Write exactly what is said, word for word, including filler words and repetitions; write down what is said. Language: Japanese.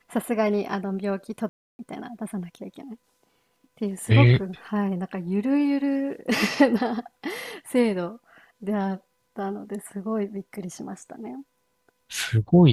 さすがにあの病気とみたいな出さなきゃいけないっていう、すごえく、はい、なんかゆるゆるな制度であったので、すごいびっくりしましたね。すごい